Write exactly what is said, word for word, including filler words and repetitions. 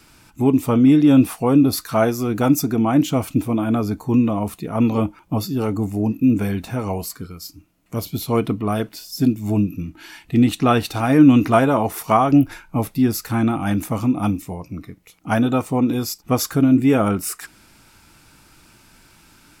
wurden Familien, Freundeskreise, ganze Gemeinschaften von einer Sekunde auf die andere aus ihrer gewohnten Welt herausgerissen. Was bis heute bleibt, sind Wunden, die nicht leicht heilen und leider auch Fragen, auf die es keine einfachen Antworten gibt. Eine davon ist, was können wir als